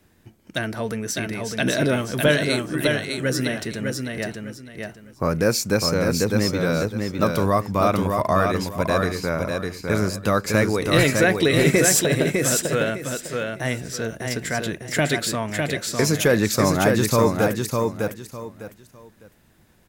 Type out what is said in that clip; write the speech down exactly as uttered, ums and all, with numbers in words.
and holding the C Ds. Holding and the I don't know, very, and, very, very resonated and resonated and yeah. Well, that's that's uh, that's, that's maybe the that's maybe not the rock bottom of artists, but that is uh, that is this is dark segue. Yeah, exactly, exactly. But uh, but uh, hey, it's a it's a tragic tragic song. Tragic song. It's a tragic song. I just hope that I just hope that.